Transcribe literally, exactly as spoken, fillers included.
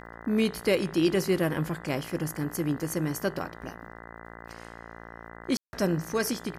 mit der Idee, dass wir dann einfach gleich für das ganze Wintersemester dort bleiben. Ich habe dann vorsichtig